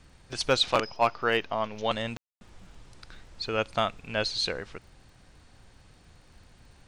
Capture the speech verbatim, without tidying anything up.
to specify the clock rate on one end, so that's not necessary for